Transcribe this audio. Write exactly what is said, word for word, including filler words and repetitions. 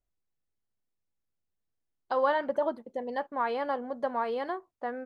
اولا بتاخد فيتامينات معينة لمدة معينة، تمام،